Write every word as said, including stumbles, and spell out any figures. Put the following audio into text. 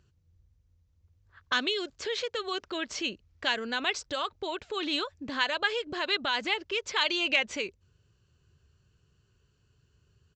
আমি উচ্ছ্বসিত বোধ করছি কারণ আমার স্টক পোর্টফোলিও ধারাবাহিকভাবে বাজারকে ছাড়িয়ে গেছে।